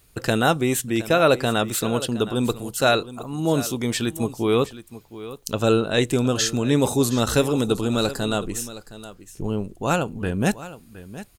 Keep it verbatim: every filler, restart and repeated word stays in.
הקנאביס, בעיקר על הקנאביס, למרות שמדברים בקבוצה על המון סוגים של התמכרויות, אבל הייתי אומר שמונים אחוז מהחבר'ה מדברים על הקנאביס. אומרים, וואלה, באמת?